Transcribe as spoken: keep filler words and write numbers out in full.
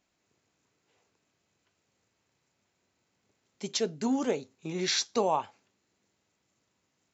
ты че дурой или что